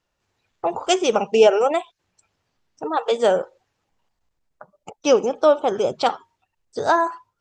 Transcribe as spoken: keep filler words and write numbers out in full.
Không có cái gì bằng tiền luôn đấy. Nhưng mà bây giờ kiểu như tôi phải lựa chọn giữa